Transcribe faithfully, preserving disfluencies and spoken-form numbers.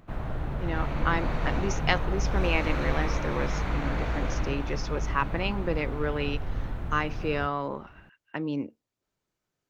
You know, I'm at least at least for me, I didn't realize there was, you know, different stages to what's happening, but it really I feel I mean